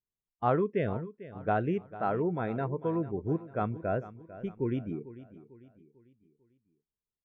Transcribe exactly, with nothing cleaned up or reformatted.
আৰু তেওঁ গালিত তাৰো মাইনাহঁতৰো বহুত কাম কাজ সি কৰি দিয়ে।